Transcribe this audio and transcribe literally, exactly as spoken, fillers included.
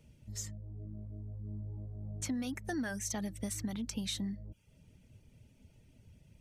To make the most out of this meditation,